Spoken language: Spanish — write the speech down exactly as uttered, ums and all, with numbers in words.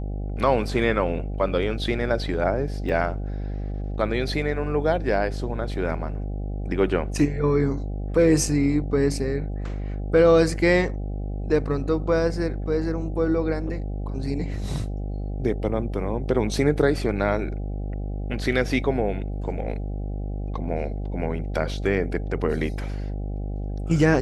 No, un cine no. Cuando hay un cine en las ciudades, ya. Cuando hay un cine en un lugar, ya eso es una ciudad, mano. Digo yo. Sí, obvio. Pues sí, puede ser. Pero es que de pronto puede ser, puede ser un pueblo grande con cine. De pronto, ¿no? Pero un cine tradicional, un cine así como, como, como, como vintage de, de, de pueblito. Y ya,